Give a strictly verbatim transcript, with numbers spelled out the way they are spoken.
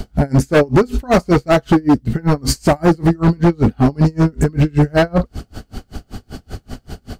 And so this process actually, depending on the size of your images and how many images you have,